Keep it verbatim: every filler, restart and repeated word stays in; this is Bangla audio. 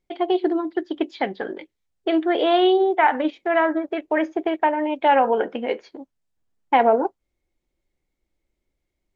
থাকে শুধুমাত্র চিকিৎসার জন্য, কিন্তু এই রা- বিশ্ব রাজনীতির পরিস্থিতির কারণে এটার অবনতি হয়েছে। হ্যাঁ, বলো।